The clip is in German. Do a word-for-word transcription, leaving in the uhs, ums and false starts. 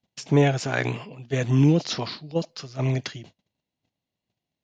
ist Meeresalgen und werden nur zur Schur zusammengetrieben.